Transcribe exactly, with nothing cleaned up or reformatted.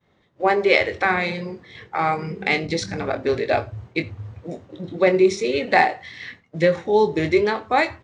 one day at a time, um, and just kind of like build it up. It when they say that the whole building up part